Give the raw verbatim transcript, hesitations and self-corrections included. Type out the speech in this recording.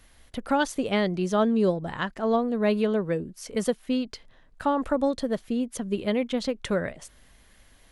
To cross the Andes on muleback along the regular routes is a feat comparable to the feats of the energetic tourist.